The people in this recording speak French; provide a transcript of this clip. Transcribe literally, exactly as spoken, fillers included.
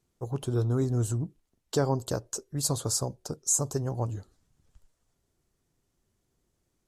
Route de Noénouzou, quarante-quatre, huit cent soixante Saint-Aignan-Grandlieu